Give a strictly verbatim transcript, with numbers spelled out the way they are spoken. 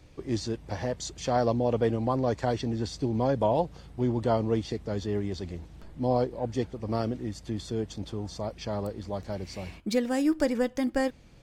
is that perhaps Shayla might have been in one location, is still mobile, we will go and recheck those areas again. My object at the moment is to search until Shayla is located safe. जलवायु परिवर्तन पर